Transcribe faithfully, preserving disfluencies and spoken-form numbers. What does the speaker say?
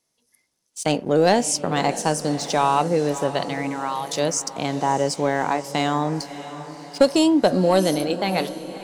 Saint Louis for my ex-husband's job, who is a veterinary neurologist, and that is where I found cooking, but more than anything, I just